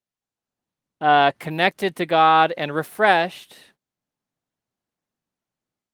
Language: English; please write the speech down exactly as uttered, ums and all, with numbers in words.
uh, connected to God and refreshed,